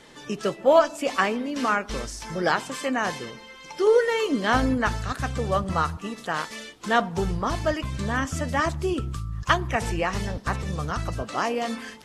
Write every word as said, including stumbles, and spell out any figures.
Ito po si Amy Marcos mula sa Senado. Tunay ngang nakakatuwang makita na bumabalik na sa dati ang kasiyahan ng ating mga kababayan